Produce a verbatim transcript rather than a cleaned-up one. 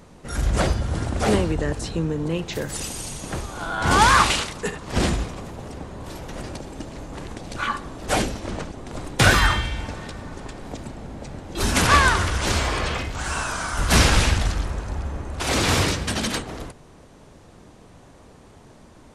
Maybe that's human nature.